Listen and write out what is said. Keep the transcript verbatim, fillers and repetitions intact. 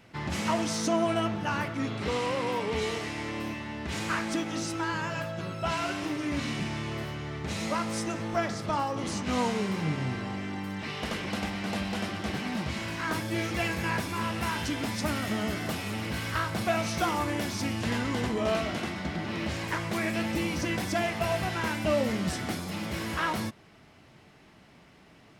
I was sewn up like a glove. I took a smile at the bottom of the wind, watched the fresh fall of snow. I knew then that my life took a turn. I felt strong and secure, and with a decent tape over my nose, I